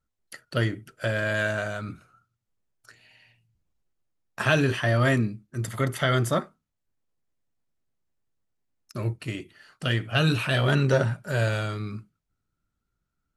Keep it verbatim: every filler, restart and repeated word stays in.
طيب آم، هل الحيوان، انت فكرت في حيوان صح؟ اوكي. طيب هل الحيوان ده آم،